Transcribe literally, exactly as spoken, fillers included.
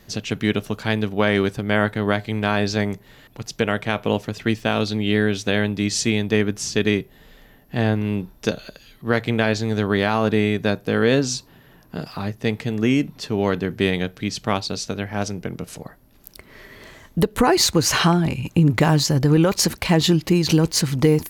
such a beautiful kind of way, with America recognizing what's been our capital for three thousand years there in D C and David City, and uh, recognizing the reality that there is, uh, I think, can lead toward there being a peace process that there hasn't been before. The price was high in Gaza. There were lots of casualties, lots of death.